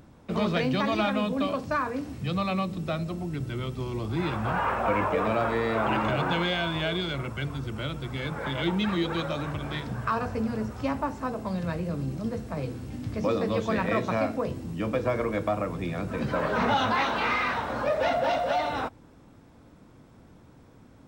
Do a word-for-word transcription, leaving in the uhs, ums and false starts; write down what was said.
Cosa, yo no la noto, yo no la noto tanto porque te veo todos los días, ¿no? Pero el que no la vea... Pero el que no te vea a diario, de repente dice, espérate, que esto? Hoy mismo yo estoy tan sorprendido. Ahora, señores, ¿qué ha pasado con el marido mío? ¿Dónde está él? ¿Qué bueno, sucedió no sé, con la ropa? Esa... ¿Qué fue? Yo pensaba creo que Parra cogía antes que estaba aquí.